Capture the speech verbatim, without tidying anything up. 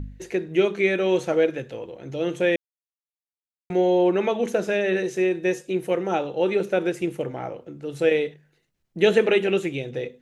es que yo quiero saber de todo. Entonces, como no me gusta ser, ser desinformado, odio estar desinformado. Entonces, yo siempre he dicho lo siguiente.